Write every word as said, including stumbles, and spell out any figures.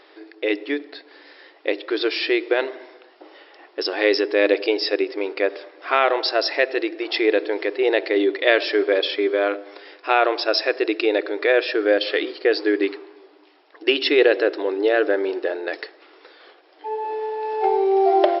együtt, egy közösségben. Ez a helyzet erre kényszerít minket. háromszázhetedik dicséretünket énekeljük első versével. háromszázhetedik énekünk első verse így kezdődik. Dicséretet mond nyelve mindennek.